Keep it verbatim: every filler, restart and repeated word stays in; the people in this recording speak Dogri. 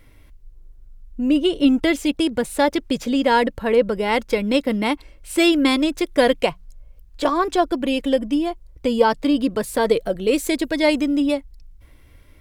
मिगी इंटर सिटी बस्सा च पिछली राड फड़े बगैर चढ़ने कन्नै स्हेई मैह्नें च करक ऐ। चान चक्क ब्रेक लगदी ऐ ते यात्री गी बस्सा दे अगले हिस्से च पजाई दिंदी ऐ।